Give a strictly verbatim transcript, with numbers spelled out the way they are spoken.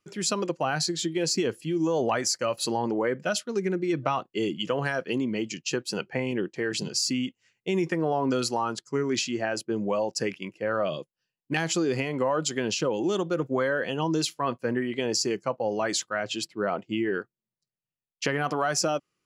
through some of the plastics, you're going to see a few little light scuffs along the way, but that's really going to be about it. You don't have any major chips in the paint or tears in the seat, anything along those lines. Clearly, she has been well taken care of. Naturally, the hand guards are going to show a little bit of wear, and on this front fender, you're going to see a couple of light scratches throughout here. Checking out the right side